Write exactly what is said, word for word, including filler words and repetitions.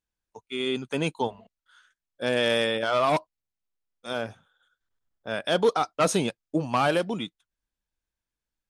porque não tem nem como. É, ela- é, é, é bo- ah, assim, o mar ele é bonito.